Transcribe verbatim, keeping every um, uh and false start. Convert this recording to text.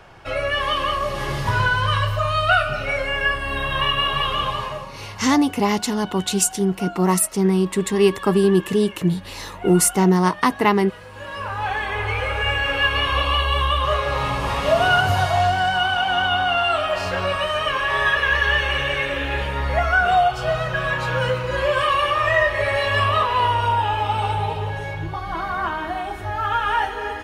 Hany kráčala po čistinke porastenej čučoriedkovými kríkmi. Ústa mala atrament.